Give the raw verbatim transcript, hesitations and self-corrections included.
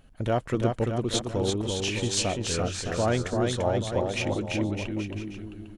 And after the book was closed, she sat there, trying to resolve what she would do.